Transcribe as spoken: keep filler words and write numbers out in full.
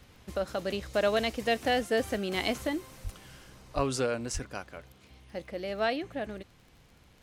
په خبري خبرونه کې درته زه سمینا احسن او زه نصر کاکړ هرکلی وایو ګرانو